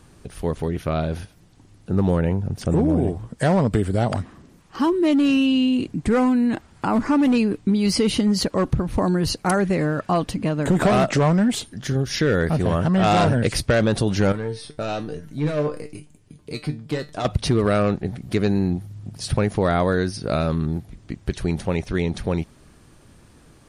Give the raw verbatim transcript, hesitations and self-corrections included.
at four forty-five in the morning on Sunday Ooh, morning. Ellen will pay for that one. How many drone, or how many musicians or performers are there altogether? Can we call uh, it droners? Dr- sure, if okay. you want. How many uh, droners? Experimental droners. Um, you know, it, it could get up to around, given it's twenty-four hours, um, b- between twenty-three and twenty